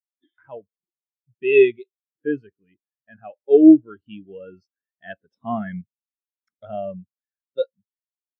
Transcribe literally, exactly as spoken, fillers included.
how big physically and how over he was at the time. Um, the